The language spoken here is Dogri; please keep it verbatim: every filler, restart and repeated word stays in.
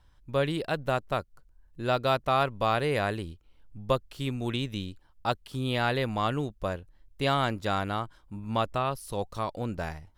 बड़ी हद्दा तक्कर लगातार बाह्‌रै आह्‌ली बक्खी मुड़ी दी अक्खियें आह्‌ले माह्‌नू पर ध्यान जाना मता सौखा होंदा ऐ।